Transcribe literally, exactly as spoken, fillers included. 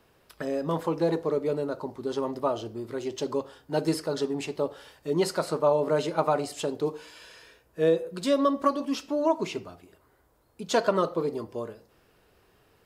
Mam foldery porobione na komputerze, mam dwa, żeby w razie czego na dyskach, żeby mi się to nie skasowało w razie awarii sprzętu, gdzie mam produkt już pół roku się bawię i czekam na odpowiednią porę.